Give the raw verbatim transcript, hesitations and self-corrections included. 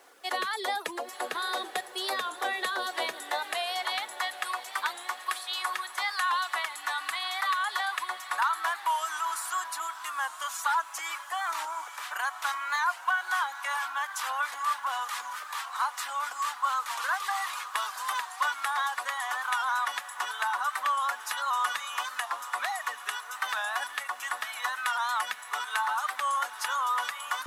साची कहूँ रतन बना के मैं छोड़ू बहू, हाँ छोड़ू बहू रे मेरी बहू बना दे राम गुलाबो छोरी ने मेरे दिल पे लिख दिया नाम गुलाबो छोरी।